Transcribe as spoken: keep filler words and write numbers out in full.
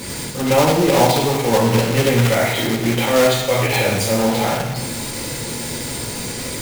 Ramelli also performed at Knitting Factory with guitarist Buckethead several times.